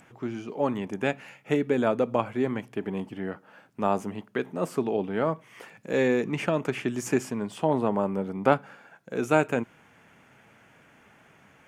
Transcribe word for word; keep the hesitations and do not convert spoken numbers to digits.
bin dokuz yüz on yedi'de Heybeliada Bahriye Mektebi'ne giriyor Nazım Hikmet. Nasıl oluyor? E, Nişantaşı Lisesi'nin son zamanlarında e, zaten